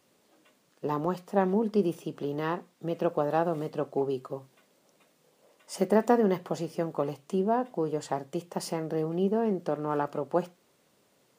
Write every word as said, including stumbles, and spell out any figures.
La muestra multidisciplinar metro cuadrado metro cúbico. Se trata de una exposición colectiva cuyos artistas se han reunido en torno a la propuesta